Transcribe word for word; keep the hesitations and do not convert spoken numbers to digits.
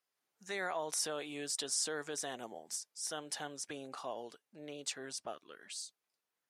They are also used as service animals, sometimes being called nature's butlers.